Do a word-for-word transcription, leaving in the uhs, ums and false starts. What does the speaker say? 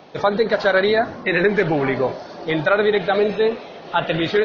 Falta en cacharrería en el ente público, entrar directamente a televisión